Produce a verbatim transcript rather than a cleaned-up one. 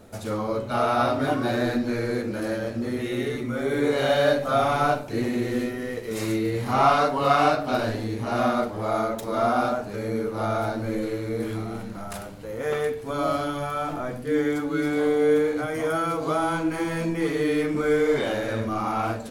Cho ta mẹ mẹ nữ nè ni mư e ta ti ha qua tay ha qua qua tư va nữ na te qua chư